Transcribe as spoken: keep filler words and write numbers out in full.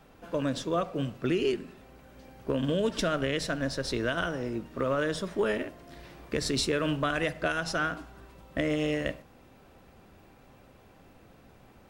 Comenzó a cumplir con muchas de esas necesidades, y prueba de eso fue que se hicieron varias casas eh,